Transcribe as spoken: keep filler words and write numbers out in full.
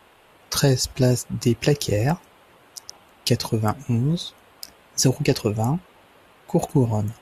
treize place des Plaquières, quatre-vingt-onze, zéro quatre-vingts, Courcouronnes